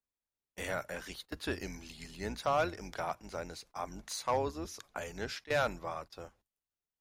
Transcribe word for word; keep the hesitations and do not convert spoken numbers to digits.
Er errichtete im Lilienthal im Garten seines Amtshauses eine Sternwarte.